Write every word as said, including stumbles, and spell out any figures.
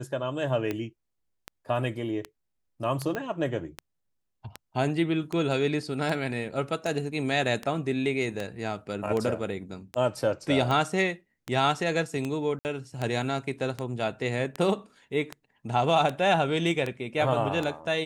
जिसका नाम है हवेली, खाने के लिए। नाम सुना है आपने कभी? हाँ जी बिल्कुल, हवेली सुना है मैंने। और पता है, जैसे कि मैं रहता हूँ दिल्ली के इधर, यहाँ पर अच्छा बॉर्डर पर एकदम। अच्छा तो अच्छा। यहाँ से यहाँ से अगर सिंगू बॉर्डर हरियाणा की तरफ हम जाते हैं तो एक ढाबा आता है हवेली करके। क्या प- मुझे लगता हाँ है